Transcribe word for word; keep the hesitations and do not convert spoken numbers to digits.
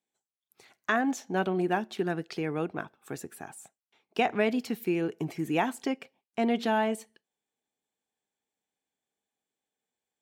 And not only that, you'll have a clear roadmap for success. Get ready to feel enthusiastic, energized,